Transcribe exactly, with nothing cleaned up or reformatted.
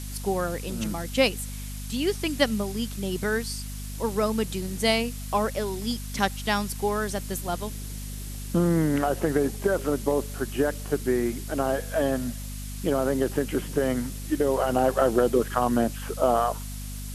scorer in mm-hmm. Jamar Chase. Do you think that Malik Neighbors or Rome Odunze are elite touchdown scorers at this level? Mm, I think they definitely both project to be, and I and you know I think it's interesting. You know, and I, I read those comments. Um,